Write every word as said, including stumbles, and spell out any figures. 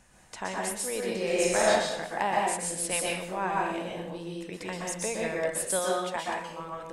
times three to the expression for x and the same for y, and it will be three times bigger, but still tracking along